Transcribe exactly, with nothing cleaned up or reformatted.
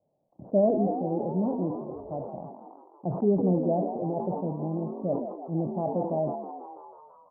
Sarah Easterly is not new to this podcast, as she is my guest in episode one oh six on the topic of